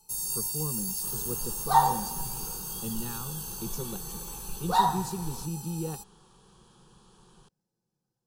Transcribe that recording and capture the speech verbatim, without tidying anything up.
Performance is what defines it. And now, it's electric. Introducing the Z D X.